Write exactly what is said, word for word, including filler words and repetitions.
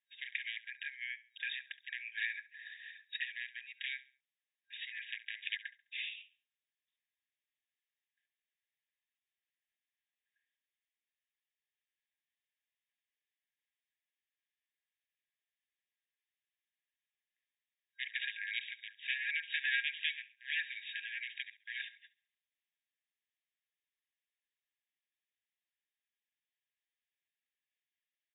porque realmente me, yo siento que una mujer, si hay una hermanita, sin ser tan flaca.